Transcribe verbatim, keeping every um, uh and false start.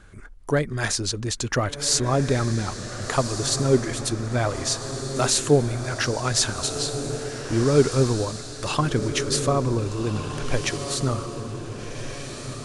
Great masses of this detritus slide down the mountain and cover the snowdrifts in the valleys, thus forming natural ice houses. We rode over one, the height of which was far below the limit of perpetual snow.